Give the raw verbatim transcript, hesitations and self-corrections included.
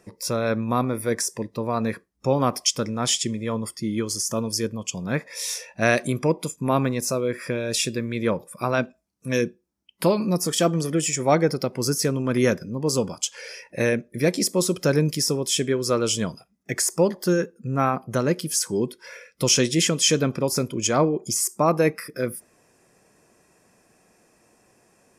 mamy wyeksportowanych ponad czternaście milionów T E U ze Stanów Zjednoczonych. Importów mamy niecałych siedem milionów, ale to, na co chciałbym zwrócić uwagę, to ta pozycja numer jeden. No bo zobacz, w jaki sposób te rynki są od siebie uzależnione. Eksporty na Daleki Wschód to sześćdziesiąt siedem procent udziału i spadek w